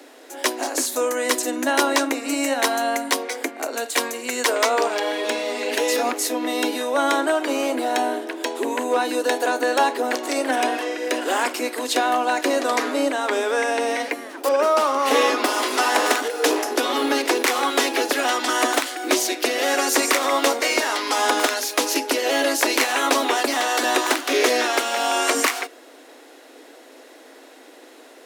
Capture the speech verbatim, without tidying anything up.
Ask for it and now you're me. I'll let you lead the way. Talk to me, you are no niña. Who are you detrás de la cortina? La que escucha o la que domina, bebé. Oh. Hey mamá, don't make it, don't make it drama. Ni siquiera sé cómo te llamas. Si quieres te llamo mañana. Yeah.